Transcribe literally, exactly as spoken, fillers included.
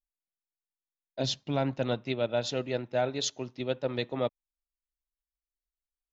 És planta nativa d'Àsia oriental i es cultiva també com a planta ornamental.